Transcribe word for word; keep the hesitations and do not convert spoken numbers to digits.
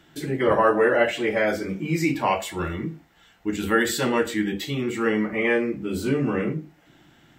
This particular hardware actually has an EasyTalks room, which is very similar to the Teams room and the Zoom room.